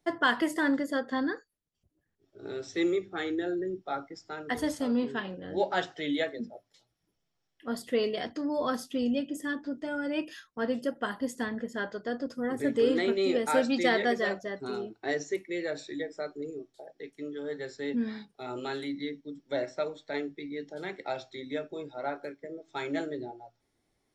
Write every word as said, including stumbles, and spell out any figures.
पाकिस्तान के साथ था ना? सेमीफाइनल नहीं, पाकिस्तान के अच्छा साथ नहीं। सेमीफाइनल। वो ऑस्ट्रेलिया के साथ था। ऑस्ट्रेलिया तो वो ऑस्ट्रेलिया के साथ होता है, और एक और एक जब पाकिस्तान के साथ होता है तो थोड़ा सा बिल्कुल नहीं देशभक्ति नहीं, वैसे भी ऑस्ट्रेलिया ज्यादा के जाग साथ जाती हाँ है। ऐसे क्रेज ऑस्ट्रेलिया के साथ नहीं होता है, लेकिन जो है जैसे हम्म। अ, मान लीजिए कुछ वैसा उस टाइम पे ये था ना कि ऑस्ट्रेलिया को ही हरा करके हमें फाइनल में जाना था।